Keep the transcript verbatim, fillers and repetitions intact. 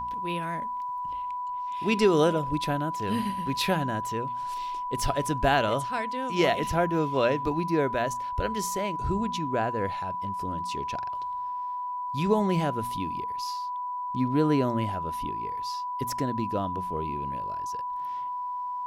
we aren't. We do a little. We try not to. We try not to. It's it's a battle. It's hard to avoid. Yeah, it's hard to avoid, but we do our best. But I'm just saying, who would you rather have influence your child? You only have a few years. You really only have a few years. It's going to be gone before you even realize it.